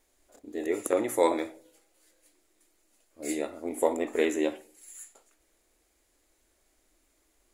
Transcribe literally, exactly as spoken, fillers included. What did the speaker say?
Entendeu? Isso é o uniforme, ó. Aí, ó, o uniforme da empresa aí, ó.